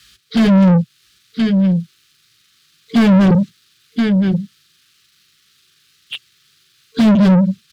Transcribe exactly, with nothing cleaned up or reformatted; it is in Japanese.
うんうんうんうんうんうんうんうんうんうん